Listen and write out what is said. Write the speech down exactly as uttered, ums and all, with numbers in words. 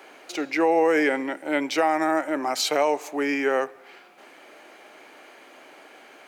Sister Joy and, and Jonna and myself, we uh,